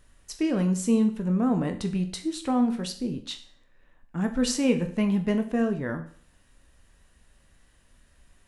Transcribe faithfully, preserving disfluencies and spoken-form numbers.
Its feelings seemed for the moment to be too strong for speech. I perceived the thing had been a failure.